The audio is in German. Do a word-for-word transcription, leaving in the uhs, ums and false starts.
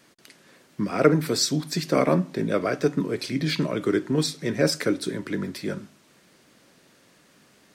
Marvin versucht sich daran, den erweiterten euklidischen Algorithmus in Haskell zu implementieren.